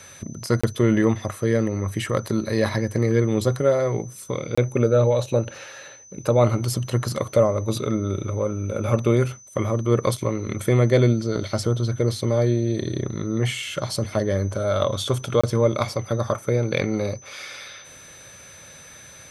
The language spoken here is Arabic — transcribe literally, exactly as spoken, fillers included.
بتذاكر طول اليوم حرفيا، ومفيش وقت لأي حاجة تانية غير المذاكرة. وغير كل ده هو أصلا طبعا هندسة بتركز أكتر على جزء اللي هو ال- الهاردوير. فالهاردوير أصلا في مجال ال- الحاسبات والذكاء الاصطناعي مش أحسن حاجة. يعني أنت السوفت دلوقتي هو الأحسن حاجة حرفيا، لأن